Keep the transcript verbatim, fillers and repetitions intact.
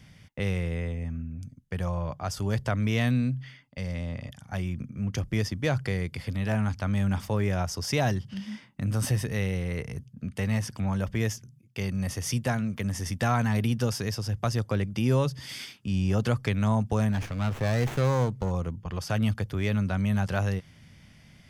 Eh, pero a su vez también eh, hay muchos pibes y pibas que, que generaron también una fobia social. Uh-huh. Entonces eh, tenés como los pibes que necesitan, que necesitaban a gritos esos espacios colectivos y otros que no pueden ayornarse a eso por, por los años que estuvieron también atrás de